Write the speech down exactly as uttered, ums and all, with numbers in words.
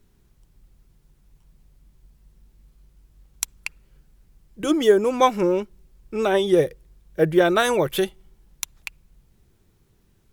Dumienu mmɔ ho nnan yɛ aduanan nwɔtwe.